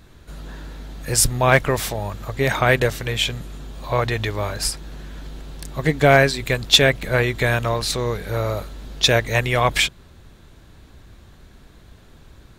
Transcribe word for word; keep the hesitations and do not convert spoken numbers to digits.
is microphone. Okay, high definition audio device. Okay guys, you can check uh, you can also uh, check any option